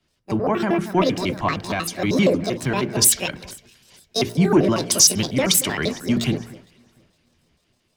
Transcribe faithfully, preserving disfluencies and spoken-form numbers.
The Warhammer forty K podcast, where you get to write the script. If you would like to submit your story, you can